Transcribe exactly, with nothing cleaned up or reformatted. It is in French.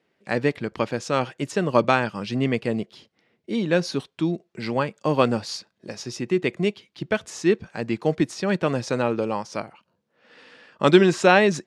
avec le professeur Étienne Robert en génie mécanique. Et il a surtout joint Oronos, la société technique qui participe à des compétitions internationales de lanceurs. En deux mille seize,